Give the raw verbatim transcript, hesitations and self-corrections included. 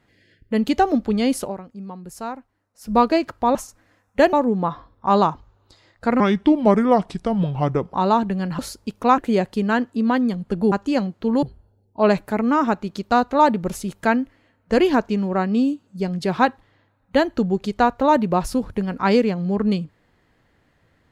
Dan kita mempunyai seorang imam besar sebagai kepala dan rumah Allah. Karena itu marilah kita menghadap Allah dengan harus ikhlas, keyakinan, iman yang teguh, hati yang tulus. Oleh karena hati kita telah dibersihkan dari hati nurani yang jahat dan tubuh kita telah dibasuh dengan air yang murni.